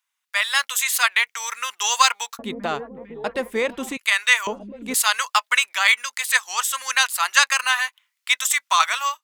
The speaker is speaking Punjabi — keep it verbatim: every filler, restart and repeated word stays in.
ਪਹਿਲਾਂ ਤੁਸੀਂ ਸਾਡੇ ਟੂਰ ਨੂੰ ਦੋ ਵਾਰ ਬੁੱਕ ਕੀਤਾ ਅਤੇ ਫਿਰ ਤੁਸੀਂ ਕਹਿੰਦੇ ਹੋ ਕਿ ਸਾਨੂੰ ਆਪਣੀ ਗਾਈਡ ਨੂੰ ਕਿਸੇ ਹੋਰ ਸਮੂਹ ਨਾਲ ਸਾਂਝਾ ਕਰਨਾ ਹੈ। ਕੀ ਤੁਸੀਂ ਪਾਗਲ ਹੋ?